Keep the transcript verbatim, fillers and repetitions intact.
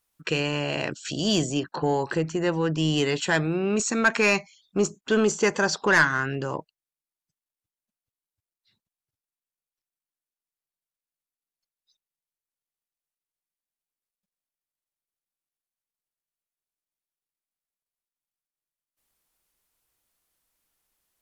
che fisico, che ti devo dire? Cioè, mi sembra che mi- tu mi stia trascurando.